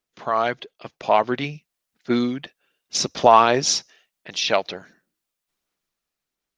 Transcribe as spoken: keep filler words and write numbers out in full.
deprived of poverty, food, supplies, and shelter.